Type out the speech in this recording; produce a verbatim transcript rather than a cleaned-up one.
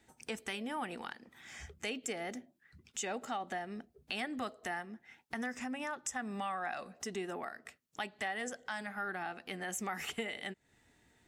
if they knew anyone. They did. Joe called them and booked them, and they're coming out tomorrow to do the work. Like, that is unheard of in this market. And